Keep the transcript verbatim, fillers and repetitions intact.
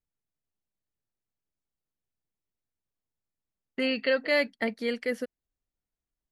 Sí, creo que aquí el queso